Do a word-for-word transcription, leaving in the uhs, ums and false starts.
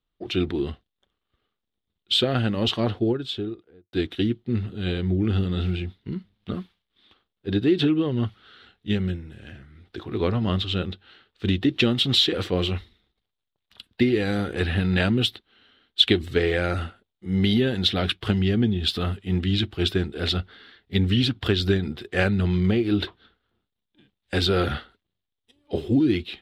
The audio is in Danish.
tilbud, så er han også ret hurtig til at uh, gribe den uh, mulighederne, som siger, hm, nå, er det det, I tilbyder mig? Jamen, uh, det kunne da godt være meget interessant. Fordi det Johnson ser for sig, det er, at han nærmest skal være mere en slags premierminister end vicepræsident. Altså, en vicepræsident er normalt, altså overhovedet ikke